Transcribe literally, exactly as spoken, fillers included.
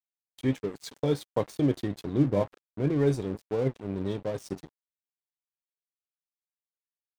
Due to its close proximity to Lubbock, many residents work in the nearby city.